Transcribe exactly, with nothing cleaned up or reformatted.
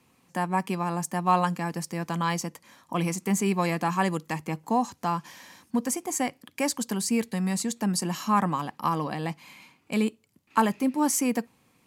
väkivallasta ja vallankäytöstä, jota naiset, oli he sitten siivoojia tai Hollywood-tähtiä kohtaa. Mutta sitten se keskustelu siirtyi myös just tämmöiselle harmaalle alueelle. Eli alettiin puhua siitä,